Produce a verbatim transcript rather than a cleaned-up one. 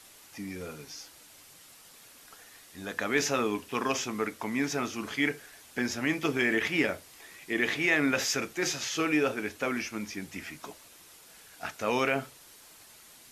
actividades. En la cabeza del doctor Rosenberg comienzan a surgir pensamientos de herejía, herejía en las certezas sólidas del establishment científico. Hasta ahora,